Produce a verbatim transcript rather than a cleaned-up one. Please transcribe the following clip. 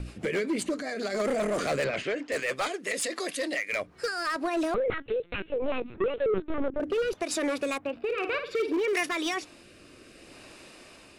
Pero he visto caer la gorra roja de la suerte de Bart de ese coche negro. Oh, abuelo, una pista genial. Me ha demostrado por qué las personas de la tercera edad sois miembros valiosos.